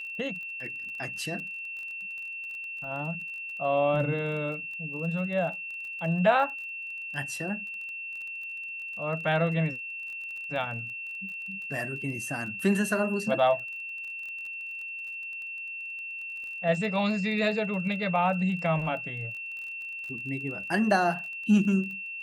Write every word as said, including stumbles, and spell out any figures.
ठीक। अच्छा। हाँ। और हम्म, गूंज हो गया। अंडा। अच्छा। और पैरों के निशान। पैरों के निशान, फिर से सवाल पूछना। बताओ। ऐसी कौन सी चीज है जो टूटने के बाद भी काम आती है? टूटने के बाद अंडा।